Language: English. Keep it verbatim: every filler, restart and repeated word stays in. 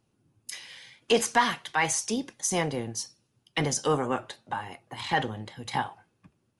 It's backed by steep sand dunes and is overlooked by the Headland Hotel.